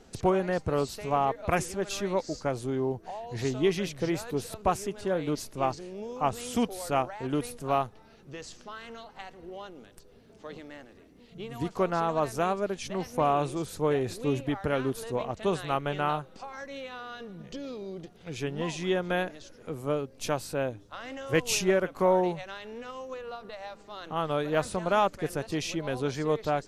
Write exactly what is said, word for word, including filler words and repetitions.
spojené proroctvá presvedčivo ukazujú, že Ježiš Kristus, spasiteľ ľudstva a sudca ľudstva, vykonáva záverečnú fázu svojej služby pre ľudstvo. A to znamená, že nežijeme v čase večierkov. Áno, ja som rád, keď sa tešíme zo života,